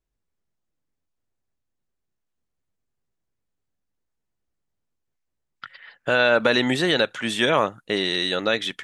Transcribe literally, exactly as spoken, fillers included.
Euh, bah, les musées, il y en a plusieurs et il y en a que j'ai pu